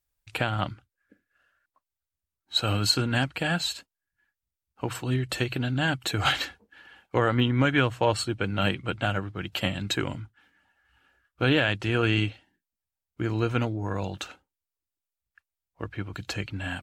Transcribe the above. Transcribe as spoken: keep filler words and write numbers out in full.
com. So this is a napcast. Hopefully you're taking a nap to it. Or, I mean, you might be able to fall asleep at night, but not everybody can to them. But yeah, ideally, we live in a world where people could take naps.